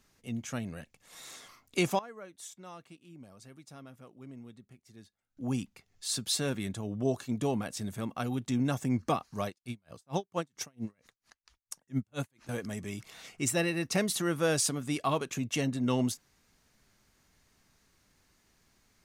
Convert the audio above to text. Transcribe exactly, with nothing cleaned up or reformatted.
in Trainwreck. If I wrote snarky emails every time I felt women were depicted as weak, subservient or walking doormats in a film, I would do nothing but write emails. The whole point of Trainwreck, imperfect though it may be, is that it attempts to reverse some of the arbitrary gender norms